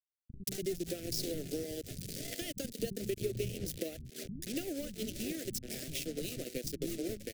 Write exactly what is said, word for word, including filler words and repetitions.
I did the dinosaur world. Kind of done to death in video games, but you know what? In here, it's actually, like I said before,